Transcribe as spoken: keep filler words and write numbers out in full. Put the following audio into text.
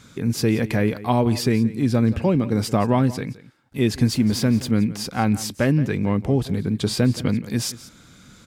and see, okay, are we seeing, is unemployment going to start rising? Is consumer sentiment and spending more importantly than just sentiment? Is